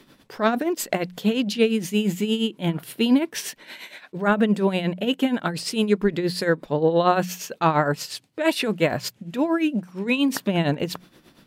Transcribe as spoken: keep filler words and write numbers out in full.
Province at K J Z Z in Phoenix. Robin Doyen Aiken, our senior producer, plus our special guest, Dory Greenspan, is